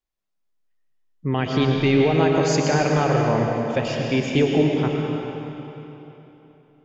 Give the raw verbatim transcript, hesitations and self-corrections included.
Mae hi'n byw yn agos i Gaernarfon, felly bydd hi o gwmpas.